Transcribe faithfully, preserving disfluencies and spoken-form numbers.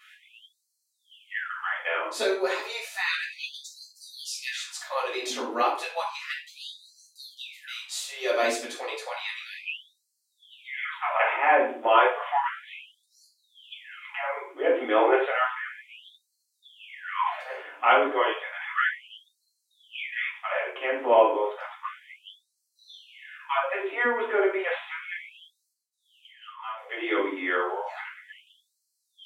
I know. So have you found that these sessions kind of interrupted what you had to your base for twenty twenty anyway? I had my performance. We had some illness in our family. I was going to do the new record, but I had to cancel all of those customers. But this year was going to be a video year.